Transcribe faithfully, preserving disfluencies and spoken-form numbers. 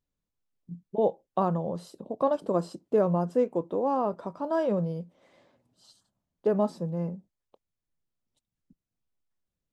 もう、あの、し他の人が知ってはまずいことは書かないようにしてますね。